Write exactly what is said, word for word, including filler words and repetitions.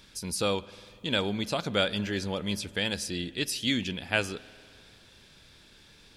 And so, you know, when we talk about injuries and what it means for fantasy, it's huge, and it has